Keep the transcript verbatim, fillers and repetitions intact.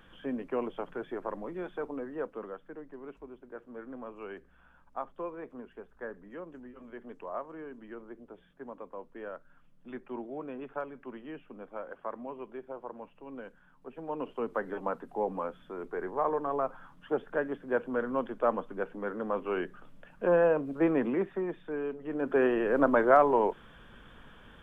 συν και όλες αυτές οι εφαρμογές έχουν βγει από το εργαστήριο και βρίσκονται στην καθημερινή μας ζωή. Αυτό δείχνει ουσιαστικά η Beyond, η Beyond δείχνει το αύριο, η Beyond δείχνει τα συστήματα τα οποία λειτουργούν ή θα λειτουργήσουν, θα εφαρμόζονται ή θα εφαρμοστούν όχι μόνο στο επαγγελματικό μας περιβάλλον, αλλά ουσιαστικά και στην καθημερινότητά μας, στην καθημερινή μας ζωή. Ε, δίνει λύσεις, ε, γίνεται ένα μεγάλο